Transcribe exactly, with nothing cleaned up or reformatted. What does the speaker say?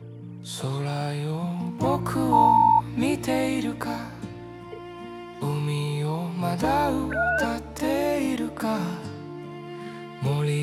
空よ僕を見ているか、海をまだ歌っているか、森